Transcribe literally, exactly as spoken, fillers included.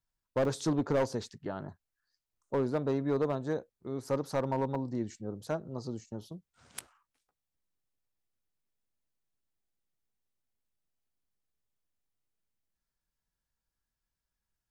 barışçıl bir kral seçtik yani. O yüzden Baby Yoda bence e, sarıp sarmalamalı diye düşünüyorum. Sen nasıl düşünüyorsun?